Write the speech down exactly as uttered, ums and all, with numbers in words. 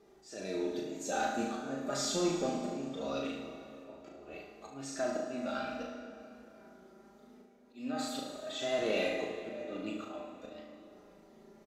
se ne utilizzati come vassoi contenitori oppure come scaldavivande. Il nostro piacere è completo di coppe,